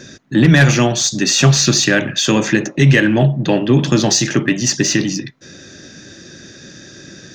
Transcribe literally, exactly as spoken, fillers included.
L'émergence des sciences sociales se reflète également dans d'autres encyclopédies spécialisées.